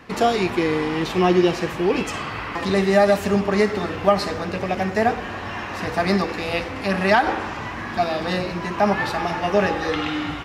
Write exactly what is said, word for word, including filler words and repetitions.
Y que eso nos ayude a ser futbolistas. Aquí la idea de hacer un proyecto en el cual se cuente con la cantera, se está viendo que es real, cada vez intentamos que sean más jugadores del